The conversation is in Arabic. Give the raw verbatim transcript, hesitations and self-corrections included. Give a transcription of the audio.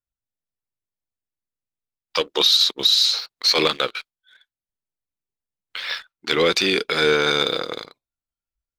طب بص بص صلى على النبي. دلوقتي آه